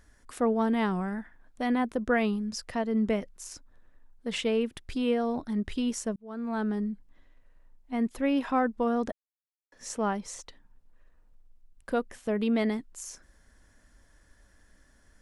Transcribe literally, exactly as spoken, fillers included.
for one hour, then add the brains cut in bits, the shaved peel and piece of one lemon, and three hard-boiled eggs sliced. Cook thirty minutes.